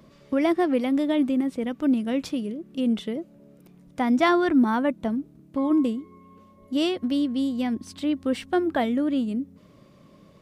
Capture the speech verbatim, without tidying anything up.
உலக விலங்குகள் தின சிறப்பு நிகழ்ச்சியில் இன்று தஞ்சாவூர் மாவட்டம் Poondi A V V M Sri புஷ்பம் கல்லூரியின்